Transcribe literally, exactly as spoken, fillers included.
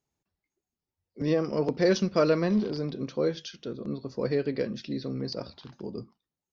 Wir im Europäischen Parlament sind enttäuscht, dass unsere vorherige Entschließung missachtet wurde.